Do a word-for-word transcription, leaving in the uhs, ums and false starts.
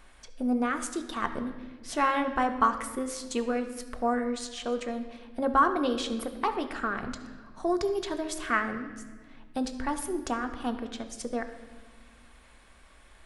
In the nasty cabin, surrounded by boxes, stewards, porters, children, and abominations of every kind, holding each other's hands and pressing damp handkerchiefs to their